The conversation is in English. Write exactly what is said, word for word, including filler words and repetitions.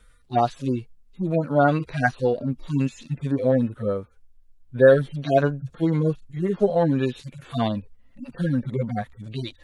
Lastly, he went round the castle and plunged into the orange grove. There he gathered the three most beautiful oranges he could find, and turned to go back to the gate.